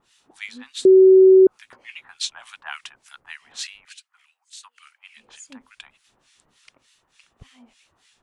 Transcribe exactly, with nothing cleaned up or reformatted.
These instances, the communicants never doubted that they received the Lord's Supper in its integrity.